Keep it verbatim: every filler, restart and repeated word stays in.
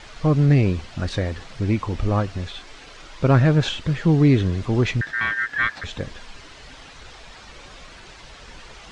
"Pardon me," I said, with equal politeness, "but I have a special reason for wishing to step."